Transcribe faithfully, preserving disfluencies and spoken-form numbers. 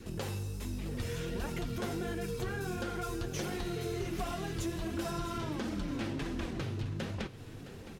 Like a fermented fruit on the tree, falling to the ground.